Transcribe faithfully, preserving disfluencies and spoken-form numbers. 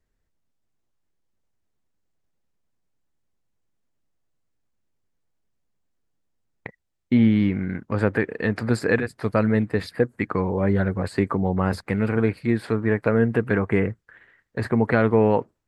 Y, mm, o sea, te- entonces eres totalmente escéptico o hay algo así como más que no es religioso directamente, pero que es como que algo